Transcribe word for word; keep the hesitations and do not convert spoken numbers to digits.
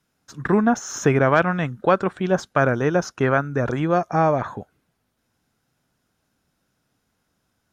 Las runas se grabaron en cuatro filas paralelas que van de arriba a abajo.